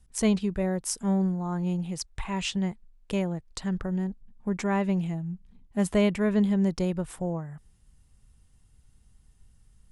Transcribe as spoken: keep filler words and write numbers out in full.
Saint Hubert's own longing, his passionate Gaelic temperament, were driving him as they had driven him the day before.